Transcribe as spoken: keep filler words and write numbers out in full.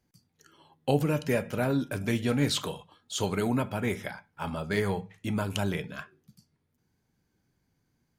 Obra teatral de Ionesco sobre una pareja, Amadeo y Magdalena.